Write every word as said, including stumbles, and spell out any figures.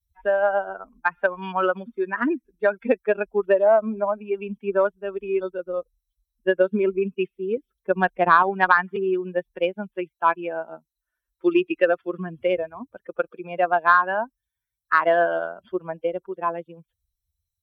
ser, va ser molt emocionant. Jo crec que recordarem, no?, dia vint-i-dos d'abril de, do, de dos mil vint-i-sis, que marcarà un abans i un després en la història política de Formentera, no? Perquè per primera vegada ara Formentera podrà elegir un